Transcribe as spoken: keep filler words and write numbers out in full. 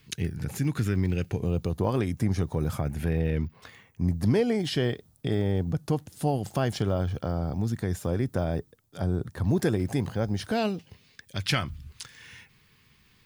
עשינו כזה מין רפרטואר לעיתים של כל אחד, ונדמה לי שבטופ ארבע חמש של המוזיקה הישראלית, על כמות הלעיתים, מבחינת משקל, את שם.